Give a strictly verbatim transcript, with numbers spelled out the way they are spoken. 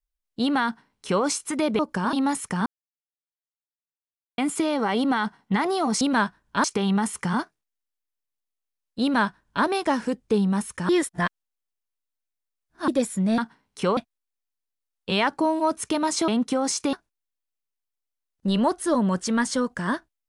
今、教室で勉強していますか？先生は今、何を今、あしていますか？今、雨が降っていますか？はい、ですね。今日、エアコンをつけましょう。勉強して。荷物を持ちましょうか？